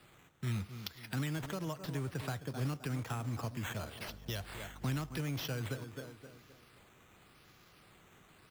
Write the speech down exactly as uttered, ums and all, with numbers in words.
Mm. I mean, it's got a lot to do with the fact that we're not doing carbon copy shows. Yeah. We're not doing shows that